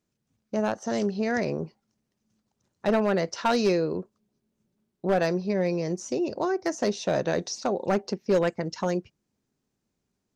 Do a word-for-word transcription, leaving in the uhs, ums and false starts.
Yeah, that's what I'm hearing. I don't want to tell you what I'm hearing and seeing. Well, I guess I should. I just don't like to feel like I'm telling people.